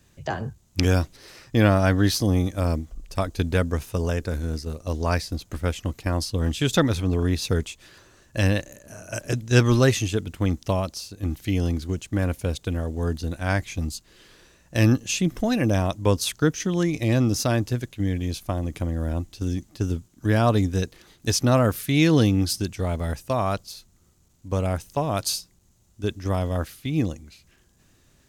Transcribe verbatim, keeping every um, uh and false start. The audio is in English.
done. Yeah. You know, I recently um, talked to Deborah Fileta, who is a, a licensed professional counselor, and she was talking about some of the research and uh, the relationship between thoughts and feelings, which manifest in our words and actions. And she pointed out, both scripturally and the scientific community is finally coming around to the, to the reality that it's not our feelings that drive our thoughts, but our thoughts that drive our feelings.